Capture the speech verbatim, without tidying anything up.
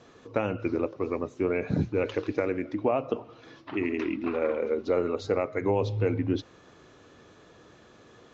della programmazione della Capitale ventiquattro e il, già della serata gospel di due